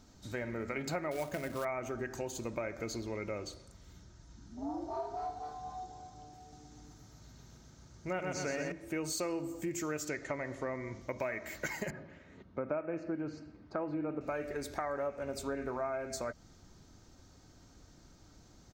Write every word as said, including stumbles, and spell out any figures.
van move. Anytime I walk in the garage or get close to the bike, this is what it does. Not insane. Feels so futuristic coming from a bike. But that basically just tells you that the bike is powered up and it's ready to ride. So I